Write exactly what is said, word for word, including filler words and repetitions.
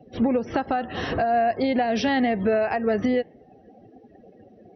السفر إلى جانب الوزير